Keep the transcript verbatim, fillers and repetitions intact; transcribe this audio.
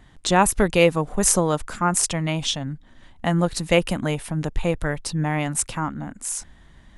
Jasper gave a whistle of consternation and looked vacantly from the paper to Marian's countenance.